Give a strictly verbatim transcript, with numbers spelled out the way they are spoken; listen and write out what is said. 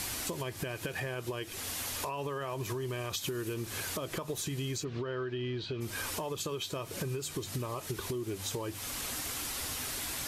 something like that, that had like all their albums remastered and a couple C Ds of rarities and all this other stuff, and this was not included. So I